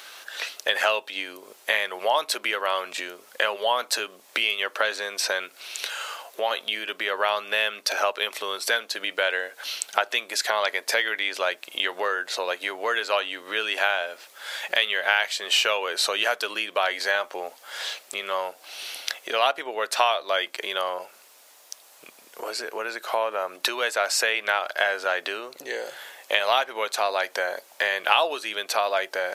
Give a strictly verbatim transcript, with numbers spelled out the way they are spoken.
and help you and want to be around you and want to be in your presence and want you to be around them to help influence them to be better. I think it's kind of like integrity is like your word. So like your word is all you really have and your actions show it. So you have to lead by example. You know, a lot of people were taught like, you know, what is it, what is it called? Um, do as I say, not as I do. Yeah. And a lot of people were taught like that. And I was even taught like that.